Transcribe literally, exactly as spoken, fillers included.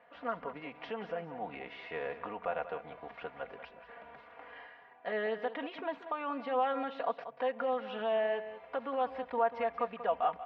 Proszę nam powiedzieć, czym zajmuje się Grupa Ratowników Przedmedycznych? Zaczęliśmy swoją działalność od tego, że to była sytuacja covidowa.